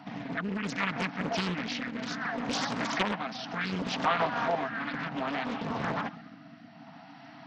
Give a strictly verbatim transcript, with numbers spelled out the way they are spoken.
Everybody's got a different gene issues. This is a thing about strange spinal cord when a good one anyway.